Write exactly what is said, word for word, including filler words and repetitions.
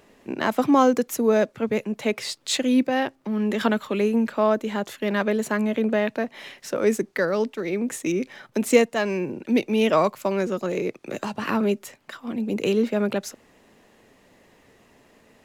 Einfach mal dazu probiert, einen Text zu schreiben. Und ich hatte eine Kollegin, die hat früher auch Sängerin werden. Das war unser Girl Dream. Und sie hat dann mit mir angefangen, so ein bisschen, aber auch mit, keine Ahnung, mit elf, haben wir, glaube ich, so